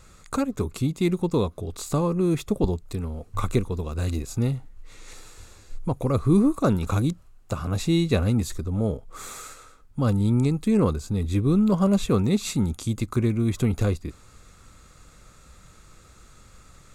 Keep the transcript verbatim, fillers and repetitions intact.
しっかりと聞いていることがこう伝わる一言っていうのをかけることが大事ですね。まあこれは夫婦間に限った話じゃないんですけども、まあ人間というのはですね、自分の話を熱心に聞いてくれる人に対して